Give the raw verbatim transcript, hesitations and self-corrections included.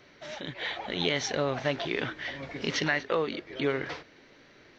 Yes, oh, thank you. It's a nice, oh, you're,